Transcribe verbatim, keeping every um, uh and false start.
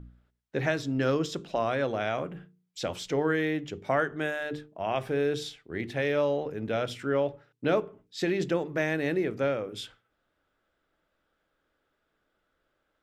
that has no supply allowed? Self-storage, apartment, office, retail, industrial. Nope, cities don't ban any of those.